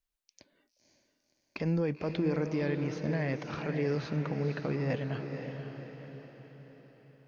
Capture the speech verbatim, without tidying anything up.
Kendu aipatu irratiaren izena eta jarri edozein komunikabiderena.